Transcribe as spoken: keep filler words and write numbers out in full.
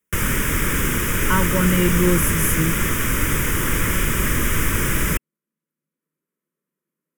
agwọ n'elu osisi.